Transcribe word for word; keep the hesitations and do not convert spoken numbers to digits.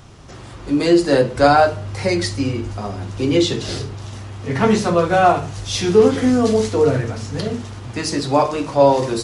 It means that God takes the uh, initiative. 神様が主導権を持っておられますね。This is what we call the